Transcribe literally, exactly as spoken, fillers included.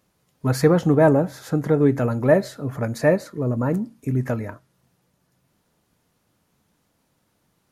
Les seves novel·les s'han traduït a l'anglès, el francès, l'alemany i l'italià.